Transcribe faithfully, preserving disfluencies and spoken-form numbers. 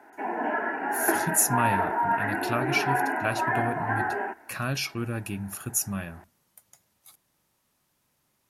Fritz Meier in einer Klageschrift gleichbedeutend mit Karl Schröder gegen Fritz Meier.